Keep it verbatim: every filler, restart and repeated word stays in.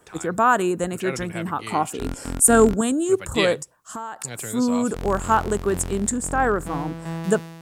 with your body than if you're drinking hot coffee. So when you put hot food or hot liquids into styrofoam, the